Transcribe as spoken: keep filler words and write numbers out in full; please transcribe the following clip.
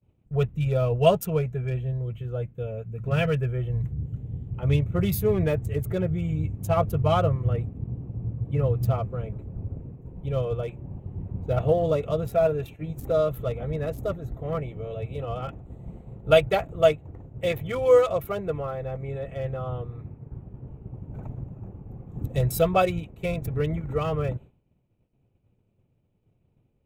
with the uh, welterweight division, which is like the the glamour division. I mean, pretty soon that it's gonna be top to bottom, like, you know, top rank. You know, like that whole like other side of the street stuff. Like, I mean, that stuff is corny, bro. Like, you know, I, like that. Like, if you were a friend of mine, I mean, and um, and somebody came to bring you drama. And